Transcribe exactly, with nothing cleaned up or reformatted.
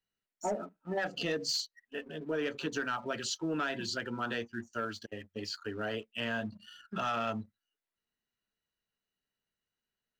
I, I have kids, whether you have kids or not, like a school night is like a Monday through Thursday, basically, right? And um,